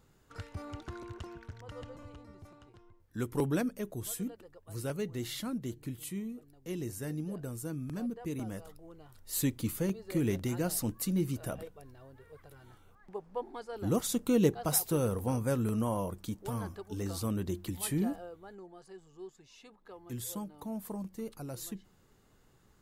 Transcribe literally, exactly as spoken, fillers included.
Le problème est qu'au sud, vous avez des champs de culture et les animaux dans un même périmètre, ce qui fait que les dégâts sont inévitables. Lorsque les pasteurs vont vers le nord quittant les zones de culture, ils sont confrontés à la submersion.